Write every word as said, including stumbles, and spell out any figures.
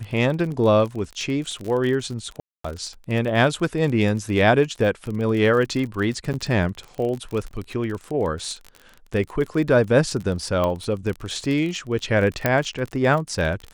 hand in glove with chiefs, warriors, and squaws. And as with Indians, the adage that familiarity breeds contempt holds with peculiar force. They quickly divested themselves of the prestige which had attached at the outset